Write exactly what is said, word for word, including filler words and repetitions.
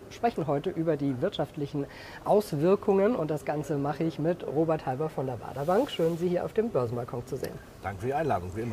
Wir sprechen heute über die wirtschaftlichen Auswirkungen und das Ganze mache ich mit Robert Halber von der Baader Bank. Schön, Sie hier auf dem Börsenbalkon zu sehen. Danke für die Einladung, wie immer.